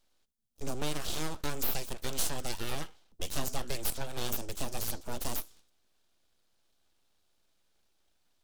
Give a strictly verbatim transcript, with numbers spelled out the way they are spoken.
no matter how unsafe and unsure they are, because they're being scrutinized and because this is a protest,